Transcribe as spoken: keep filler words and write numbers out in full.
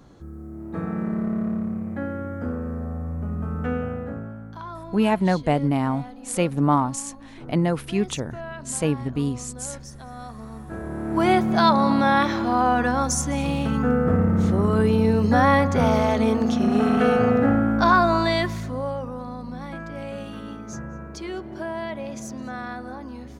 We have no bed now, save the moss, and no future, save the beasts. With all my heart I'll sing for you, my dad and king. I'll live for all my days to put a smile on your face.